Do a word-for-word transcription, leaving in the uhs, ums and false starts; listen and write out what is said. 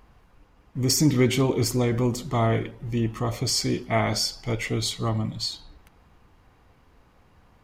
This individual is labelled by the prophecy as Petrus Romanus.